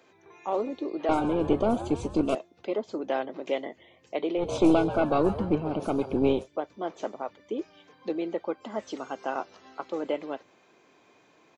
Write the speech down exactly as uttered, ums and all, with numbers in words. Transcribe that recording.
අවුරුදු උදානය දෙදහස් විසිතුන පෙර සූදානම ගැන ඇඩිලේඩ් ශ්‍රී ලංකා බෞද්ධ විහාර කමිටුවේ වත්මත් සභාපති දුමින්ද කොට්ටහච්චි මහතා අපව දැනුවත්